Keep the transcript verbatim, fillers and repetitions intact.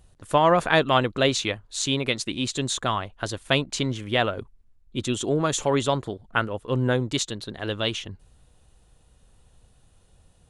The far-off outline of Glacier, seen against the eastern sky, has a faint tinge of yellow. It is almost horizontal and of unknown distance and elevation.